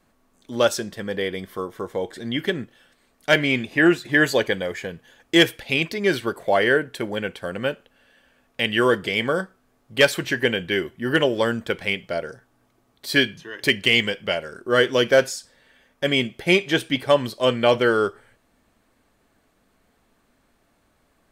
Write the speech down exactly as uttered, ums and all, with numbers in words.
less intimidating for, for folks. And you can, I mean, here's, here's like a notion. If painting is required to win a tournament and you're a gamer, guess what you're going to do? You're going to learn to paint better, to, right. to game it better, right? Like that's, I mean, paint just becomes another